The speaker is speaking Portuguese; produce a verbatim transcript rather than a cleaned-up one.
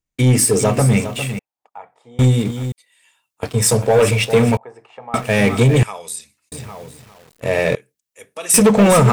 Isso, exatamente. Aqui, aqui em São Paulo a gente tem uma coisa que chama é, Game House. É, é parecido com Lan